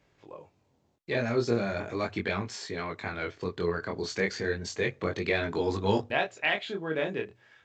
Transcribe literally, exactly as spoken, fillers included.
flow. Yeah, that was a, a lucky bounce. You know, it kind of flipped over a couple sticks here in the stick, but again, a goal's a goal. That's actually where it ended.